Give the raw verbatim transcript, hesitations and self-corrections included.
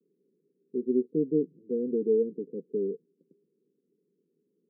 If it is too big, then they don't want to capture it.